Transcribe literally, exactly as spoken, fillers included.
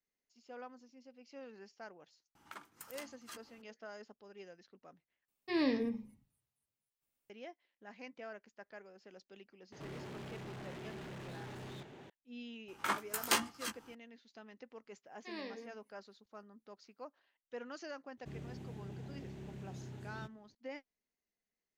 Si, si hablamos de ciencia ficción, es de Star Wars. Esa situación ya está desapodrida, discúlpame. Mm. Sería la gente ahora que está a cargo de hacer las películas y series, cualquier tontería. Y había la maldición que tienen es justamente porque está, hacen mm. demasiado caso a su fandom tóxico, pero no se dan cuenta que no es como lo que tú dices, complazcamos, de